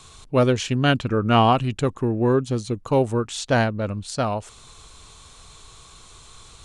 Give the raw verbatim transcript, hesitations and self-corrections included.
Whether she meant it or not, he took her words as a covert stab at himself.